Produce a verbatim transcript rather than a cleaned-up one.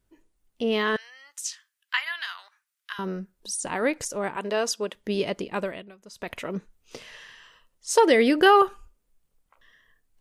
And I don't know. Um, Cyrix or Anders would be at the other end of the spectrum. So there you go.